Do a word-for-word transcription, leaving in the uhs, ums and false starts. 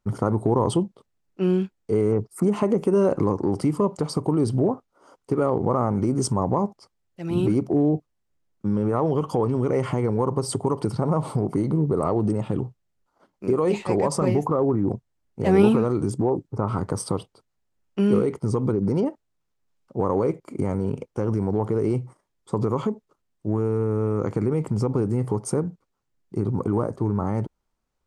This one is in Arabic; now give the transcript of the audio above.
بتلعبي كوره اقصد. امم. آه، في حاجه كده ل- لطيفه بتحصل كل اسبوع، بتبقى عباره عن ليديز مع بعض، تمام. بيبقوا م- بيلعبوا من غير قوانين ومن غير اي حاجه، مجرد بس كوره بتترمى وبيجروا بيلعبوا، الدنيا حلوه. ايه دي رايك؟ هو حاجة اصلا كويسة. بكره اول يوم، يعني بكره ده تمام. الاسبوع بتاعها كستارت. ايه امم. رايك نظبط الدنيا ورواك، يعني تاخدي الموضوع كده ايه بصدر رحب، واكلمك نظبط الدنيا في واتساب، الم- الوقت والميعاد